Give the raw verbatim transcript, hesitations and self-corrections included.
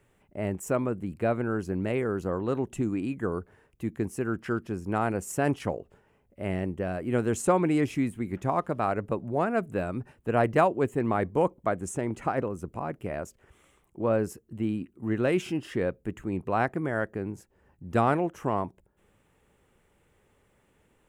And some of the governors and mayors are a little too eager to consider churches non-essential. And, uh, you know, there's so many issues we could talk about it, but one of them that I dealt with in my book by the same title as the podcast was the relationship between Black Americans, Donald Trump,